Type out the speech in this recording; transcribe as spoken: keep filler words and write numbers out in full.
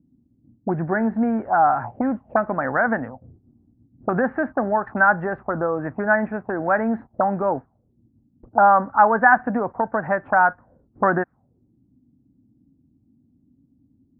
which brings me a huge chunk of my revenue. So this system works not just for those. If you're not interested in weddings, don't go. Um, I was asked to do a corporate headshot for this